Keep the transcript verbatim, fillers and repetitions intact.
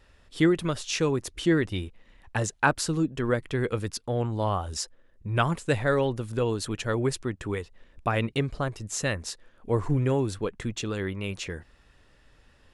Here it must show its purity as absolute director of its own laws, not the herald of those which are whispered to it by an implanted sense, or who knows what tutelary nature.